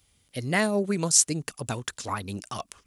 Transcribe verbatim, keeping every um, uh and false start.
And now we must think about climbing up.